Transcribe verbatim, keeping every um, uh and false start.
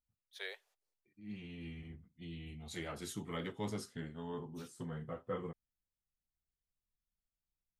Sí. Y, y no sé, a veces subrayo cosas que digo, esto me va a impactar.